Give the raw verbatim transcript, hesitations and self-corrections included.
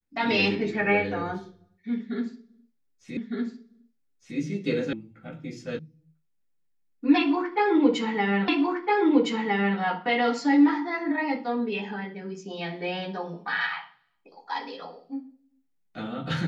Y También ese escuché tipo de... reggaetón. Sí, sí, sí, tienes algún artista. Me gustan muchos, la verdad. Me gustan muchos, la verdad, pero soy más del reggaetón viejo, el de Wisin y Yandel, Don Omar, Tego Calderón. Ah,